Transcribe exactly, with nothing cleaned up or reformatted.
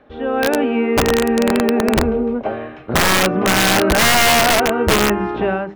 show you, 'cause my love is just